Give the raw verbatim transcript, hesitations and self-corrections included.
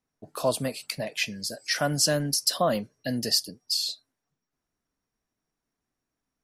cosmic connections that transcend time and distance.